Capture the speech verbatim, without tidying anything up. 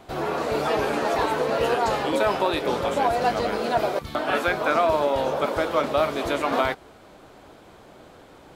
C'è un po' di tutto, sì. Presenterò Perpetual Burn di Jason Beck.